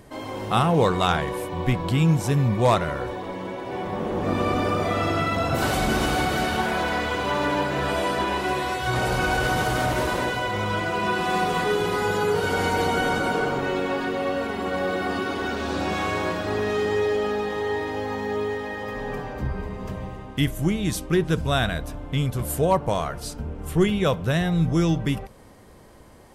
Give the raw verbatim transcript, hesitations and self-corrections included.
Our life begins in water. If we split the planet into four parts, three of them will be